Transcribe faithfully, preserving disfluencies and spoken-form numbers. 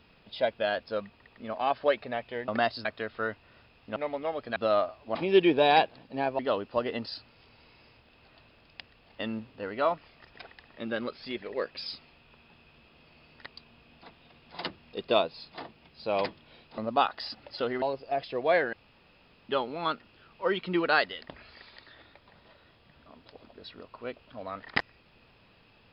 check that. It's a you know off-white connector. It matches connector for you know normal normal connector. The one. We can either do that and have we go. We plug it in, and there we go. And then let's see if it works. It does. So on the box. So here all this extra wiring you don't want, or you can do what I did. I'll unplug this real quick. Hold on.